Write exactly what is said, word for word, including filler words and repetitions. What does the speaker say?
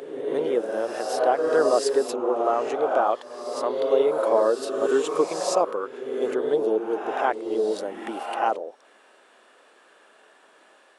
Many of them had stacked their muskets and were lounging about, some playing cards, others cooking supper, intermingled with the pack mules and beef cattle.